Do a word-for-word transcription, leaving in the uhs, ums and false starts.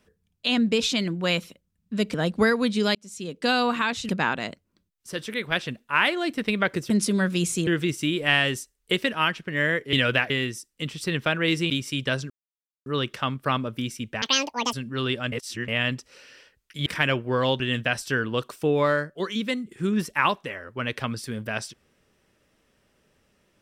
ambition with the, like, where would you like to see it go? How should you think about it? Such a great question. I like to think about consumer, consumer V C. Consumer V C as if an entrepreneur, you know, that is interested in fundraising, V C doesn't really come from a V C background or doesn't really understand the kind of world an investor look for, or even who's out there when it comes to investing.